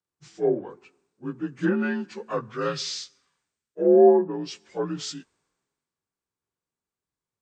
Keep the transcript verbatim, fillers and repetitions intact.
forward, we're beginning to address all those policy